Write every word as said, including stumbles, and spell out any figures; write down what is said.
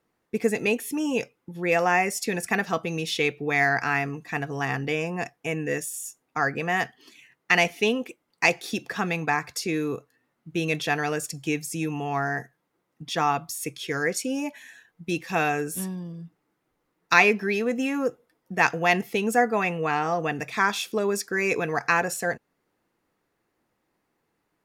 because it makes me realize too, and it's kind of helping me shape where I'm kind of landing in this argument. And I think I keep coming back to being a generalist gives you more job security, because mm. I agree with you that when things are going well, when the cash flow is great, when we're at a certain